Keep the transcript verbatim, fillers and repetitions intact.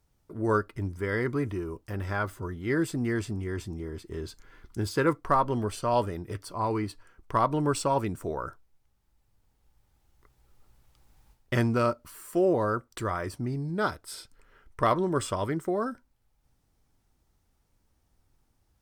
work invariably do and have for years and years and years and years is instead of problem we're solving, it's always problem we're solving for. And the for drives me nuts. Problem we're solving for?